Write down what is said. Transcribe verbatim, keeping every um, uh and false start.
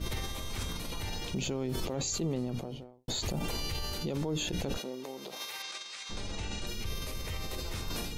Джой, прости меня, пожалуйста. Я больше так не буду.